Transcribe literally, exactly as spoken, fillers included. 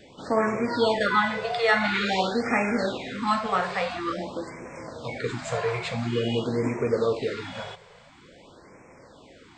Fold भी किया, दबाने भी किया, मैंने मॉल भी खाई है, बहुत मार खाई है वहाँ कुछ। आपके शारीरिक क्षमता में कोई दबाव किया गया था?